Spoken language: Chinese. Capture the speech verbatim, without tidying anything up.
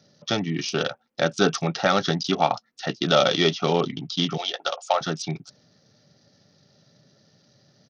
证据是来自从太阳神计划采集的月球陨击熔岩的放射性。